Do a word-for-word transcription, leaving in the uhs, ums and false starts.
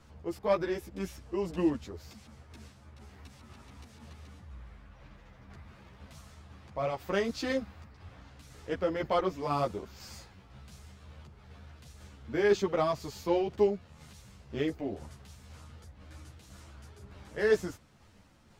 os quadríceps e os glúteos. Para frente e também para os lados. Deixa o braço solto e empurra. Esses